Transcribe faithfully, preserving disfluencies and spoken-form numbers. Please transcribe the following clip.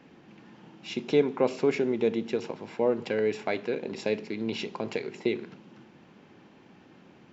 She came across social media details of a foreign terrorist fighter and decided to initiate contact with him.